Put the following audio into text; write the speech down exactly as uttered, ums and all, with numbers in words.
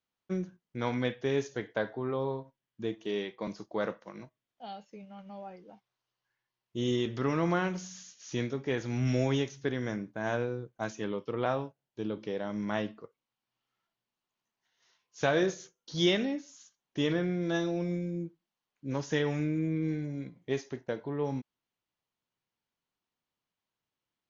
no mete espectáculo de que con su cuerpo, ¿no? Ah, sí, no, no baila. Y Bruno Mars siento que es muy experimental hacia el otro lado de lo que era Michael. ¿Sabes quiénes tienen a un, no sé, un espectáculo